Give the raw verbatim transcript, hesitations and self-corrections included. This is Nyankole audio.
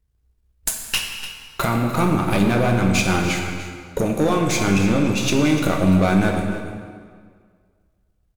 Kamukama aine abaana mushanju konka owa mushanju niwe mwishiki wenka omu baana be.